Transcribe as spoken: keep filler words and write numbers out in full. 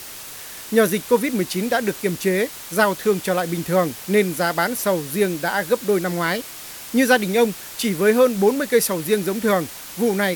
Nhờ dịch Covid mười chín đã được kiềm chế, giao thương trở lại bình thường nên giá bán sầu riêng đã gấp đôi năm ngoái. Như gia đình ông, chỉ với hơn bốn mươi cây sầu riêng giống thường, vụ này